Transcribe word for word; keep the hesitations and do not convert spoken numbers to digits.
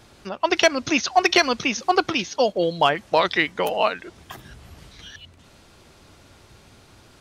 On the camel, please! On the camel, please! On the please! Oh my fucking god!